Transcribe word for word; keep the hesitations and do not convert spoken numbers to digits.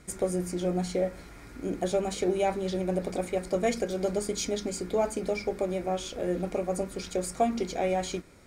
dyspozycji, że ona się, że ona się ujawni, że nie będę potrafiła w to wejść, także do dosyć śmiesznej sytuacji doszło, ponieważ no, prowadzący już chciał skończyć, a ja się